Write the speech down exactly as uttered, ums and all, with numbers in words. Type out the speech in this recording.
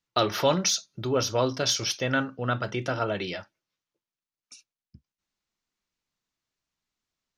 Al fons, dues voltes sostenen una petita galeria.